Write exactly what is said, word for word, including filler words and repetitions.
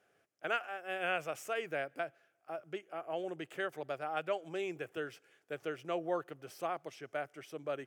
And, I, and as I say that, that I, be, I want to be careful about that. I don't mean that there's that there's no work of discipleship after somebody